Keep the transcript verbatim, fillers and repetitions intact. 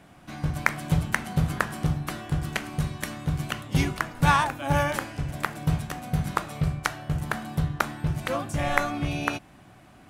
You can cry for her. Don't tell me.